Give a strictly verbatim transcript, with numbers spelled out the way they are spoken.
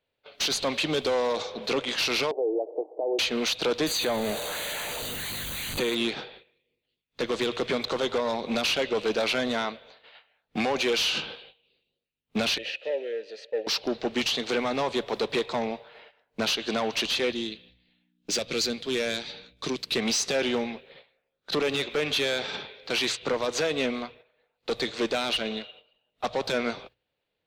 Przystąpimy do drogi krzyżowej, jak to stało się już tradycją tej, tego wielkopiątkowego naszego wydarzenia. Młodzież naszej szkoły, zespołu szkół publicznych w Rymanowie pod opieką naszych nauczycieli zaprezentuje krótkie misterium, które niech będzie też i wprowadzeniem do tych wydarzeń, a potem